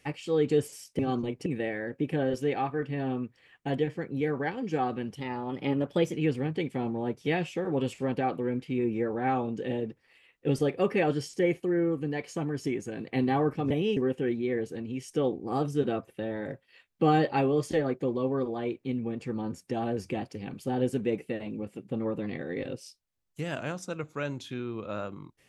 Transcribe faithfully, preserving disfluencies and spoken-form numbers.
actually just staying on like there because they offered him a different year-round job in town, and the place that he was renting from were like, yeah, sure, we'll just rent out the room to you year-round. And it was like, okay, I'll just stay through the next summer season. And now we're coming two or three years, and he still loves it up there. But I will say, like, the lower light in winter months does get to him. So that is a big thing with the northern areas. Yeah, I also had a friend who um,